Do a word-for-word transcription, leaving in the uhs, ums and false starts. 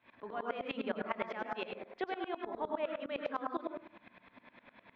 不过最近有他的消息，这位利物浦后卫因为超速